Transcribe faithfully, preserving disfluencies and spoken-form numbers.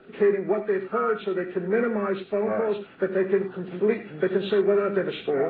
what they've heard so they can minimize phone calls, that they can complete, they can say whether or not they have a score.